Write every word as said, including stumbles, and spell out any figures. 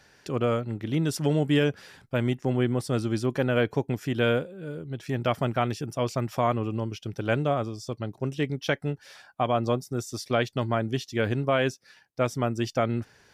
oder ein geliehenes Wohnmobil. Beim Mietwohnmobil muss man sowieso generell gucken, viele, äh, mit vielen darf man gar nicht ins Ausland fahren oder nur in bestimmte Länder, also das sollte man grundlegend checken, aber ansonsten ist es vielleicht nochmal ein wichtiger Hinweis, dass man sich dann